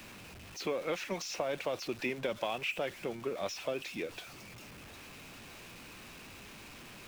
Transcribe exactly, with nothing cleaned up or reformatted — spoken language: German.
Zur Öffnungszeit war zudem der Bahnsteig dunkel asphaltiert.